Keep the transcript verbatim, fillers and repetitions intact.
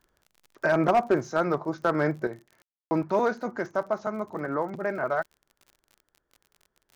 andaba pensando justamente, con todo esto que está pasando con el Hombre Naranja,